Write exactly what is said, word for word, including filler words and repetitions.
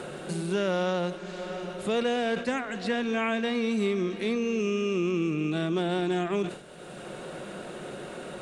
فلا تعجل عليهم إنما نعد